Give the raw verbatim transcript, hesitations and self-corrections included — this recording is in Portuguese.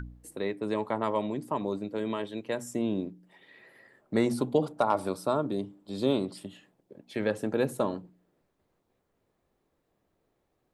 estreitas, e é um carnaval muito famoso, então eu imagino que é assim, meio insuportável, sabe? De gente, tive essa impressão.